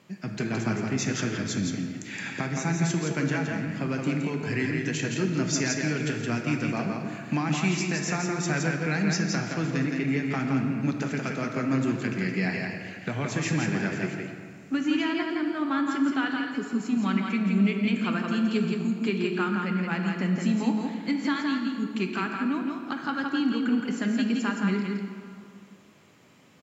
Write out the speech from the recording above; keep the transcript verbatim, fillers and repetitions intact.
अब्दुल्ला फारूकी से खबर सुनिए। पाकिस्तान के सूबे पंजाब में खवातीन को घरेलू तशद्दुद, नफ्सियाती और जज्बाती दबाव, माशी इस्तेहसाल और साइबर क्राइम से तहफ़्फ़ुज़ देने के लिए कानून मुत्तफ़िक़ा तौर पर मंजूर कर लिया गया है। लाहौर से शुमाइला जाफरी। वज़ीर आला अमन और अमान से मुताल्लिक़ ख़ुसूसी मॉनिटरिंग यूनिट ने ख़वातीन के हुकूक़ के लिए काम करने वाली तंजीमों, इंसानी हुकूक़ के कारकुनों और ख़वातीन रुकन असम्बली के साथ मिल